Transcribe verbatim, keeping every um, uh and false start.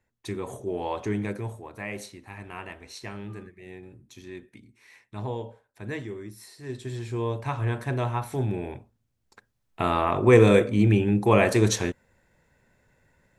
这个火就应该跟火在一起，他还拿两个香在那边就是比，然后反正有一次就是说他好像看到他父母啊、呃为了移民过来这个城。